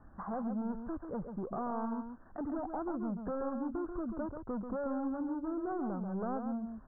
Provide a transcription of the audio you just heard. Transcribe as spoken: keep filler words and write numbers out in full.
have you such as you are, and wherever we go, you will forget the day when you will no longer love me.